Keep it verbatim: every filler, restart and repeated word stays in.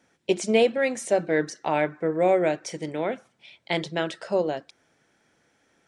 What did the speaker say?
Its neighbouring suburbs are Berowra to the north and Mount Colah.